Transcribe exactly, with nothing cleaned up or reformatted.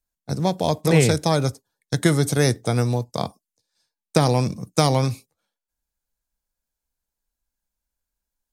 Että vapaa-ottelussa niin. ei taidot ja kyvyt riittänyt, mutta täällä on, täällä on